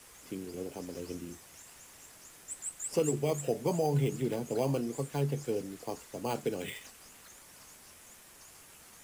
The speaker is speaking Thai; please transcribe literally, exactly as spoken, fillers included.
จริงเราจะทำอะไรกันดีสรุปว่าผมก็มองเห็นอยู่นะแต่ว่ามันค่อนข้างจะเกินความสามารถไปหน่อย